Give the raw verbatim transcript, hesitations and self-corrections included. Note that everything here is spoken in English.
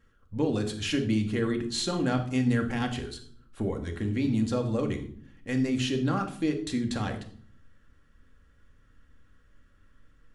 Bullets should be carried sewn up in their patches for the convenience of loading, and they should not fit too tight.